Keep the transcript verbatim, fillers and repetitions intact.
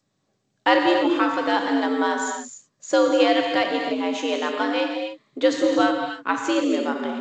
عربی محافظہ النماس سعودی عرب کا ایک رہائشی علاقہ ہے جو صوبہ عسیر میں واقع ہے۔